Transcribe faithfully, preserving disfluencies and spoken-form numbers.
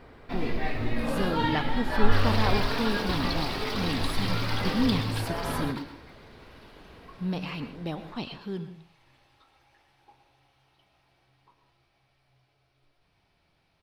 Giờ là khu phố karaoke đèn đỏ đèn xanh, tiếng nhạc sập sình. Mẹ Hạnh béo khỏe hơn.